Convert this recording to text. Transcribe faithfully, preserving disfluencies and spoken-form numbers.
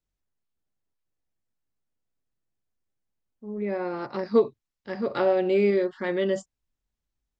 Oh yeah, I hope I hope our new prime minister